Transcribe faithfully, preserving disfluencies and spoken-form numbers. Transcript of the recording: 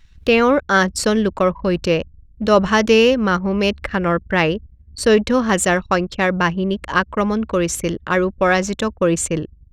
তেওঁৰ আঠজন লোকৰ সৈতে দভাদেয়ে মাহোমেদ খানৰ প্ৰায় চৈধ্য হাজাৰ সংখ্যাৰ বাহিনীক আক্ৰমণ কৰিছিল আৰু পৰাজিত কৰিছিল।